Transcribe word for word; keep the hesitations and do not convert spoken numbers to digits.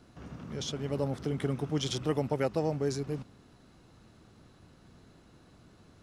Jeszcze nie wiadomo, w którym kierunku pójdzie, czy drogą powiatową, bo jest jeden